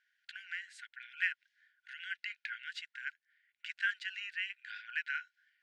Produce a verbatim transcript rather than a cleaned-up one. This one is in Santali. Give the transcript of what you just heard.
ᱩᱛᱱᱟᱹᱣᱮ ᱥᱟᱯᱲᱟᱣ ᱞᱮᱫ ᱨᱳᱢᱟᱱᱴᱤᱠ ᱰᱨᱟᱢᱟ ᱪᱤᱛᱟᱹᱨ ᱜᱤᱛᱟᱧᱡᱚᱞᱤ ᱨᱮ ᱜᱟᱦᱟᱣ ᱞᱮᱫᱟ